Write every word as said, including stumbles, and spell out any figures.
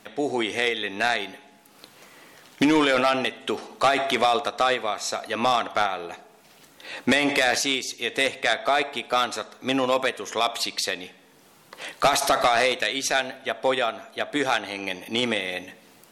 ja puhui heille näin: Minulle on annettu kaikki valta taivaassa ja maan päällä. Menkää siis ja tehkää kaikki kansat minun opetuslapsikseni. Kastakaa heitä Isän ja Pojan ja Pyhän Hengen nimeen.